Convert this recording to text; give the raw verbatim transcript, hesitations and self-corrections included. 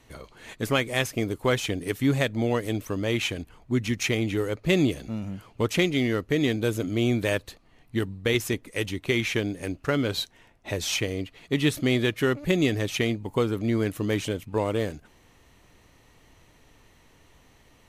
It's like asking the question, if you had more information, would you change your opinion? Mm-hmm. Well, changing your opinion doesn't mean that your basic education and premise has changed. It just means that your opinion has changed because of new information that's brought in.